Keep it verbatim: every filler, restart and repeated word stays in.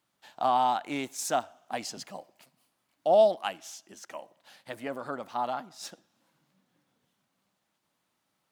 Uh, it's uh, ice is cold. All ice is cold. Have you ever heard of hot ice?